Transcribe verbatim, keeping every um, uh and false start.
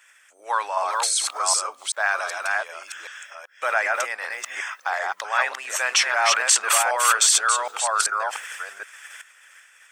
warlocks was a bad idea, but I didn't. I blindly ventured out into the forest and took part in their